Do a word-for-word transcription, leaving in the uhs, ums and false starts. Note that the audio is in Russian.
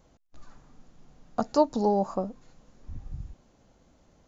а то плохо